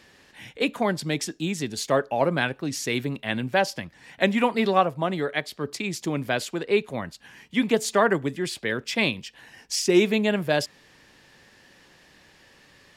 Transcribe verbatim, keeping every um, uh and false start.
Acorns makes it easy to start automatically saving and investing, and you don't need a lot of money or expertise to invest with Acorns. You can get started with your spare change. Saving and investing